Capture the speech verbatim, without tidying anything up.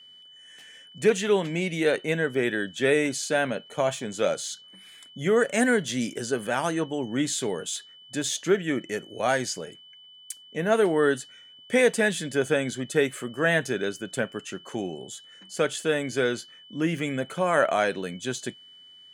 Digital media innovator Jay Samit cautions us, "Your energy is a valuable resource. Distribute it wisely." In other words, pay attention to things we take for granted as the temperature cools, such things as leaving the car idling just to